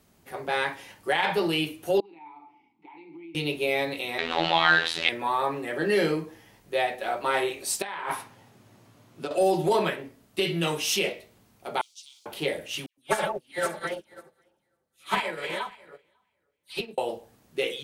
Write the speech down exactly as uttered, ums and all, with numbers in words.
Come back, grab the leaf, pulled it out, got him breathing again, and no marks, and Mom never knew that uh, my staff, the old woman, didn't know shit about child care. She wasn't hiring people that